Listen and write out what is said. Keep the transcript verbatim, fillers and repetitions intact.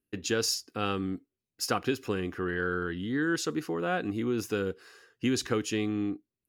had just um, stopped his playing career a year or so before that, and he was the he was coaching